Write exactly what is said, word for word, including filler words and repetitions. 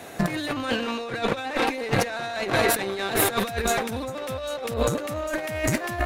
दिल मन मोर बहके जाए सैया सबर हो।